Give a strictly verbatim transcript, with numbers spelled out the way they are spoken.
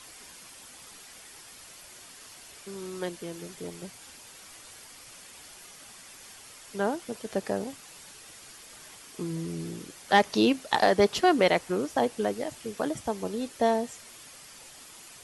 Mm, entiendo, entiendo. ¿No? ¿No te ha tocado? Mm, aquí, ah, de hecho, en Veracruz hay playas que igual están bonitas.